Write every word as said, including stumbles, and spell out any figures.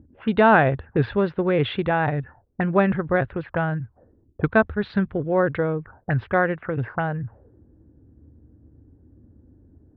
She died, this was the way she died, and when her breath was done, took up her simple wardrobe and started for the sun.